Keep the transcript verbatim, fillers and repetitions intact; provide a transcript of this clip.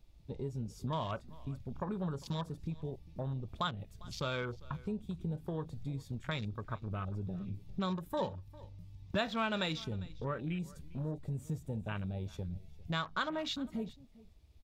that isn't smart. He's probably one of the smartest people on the planet, so I think he can afford to do some training for a couple of hours a day. Number four, better animation, or at least more consistent animation. Now, animation takes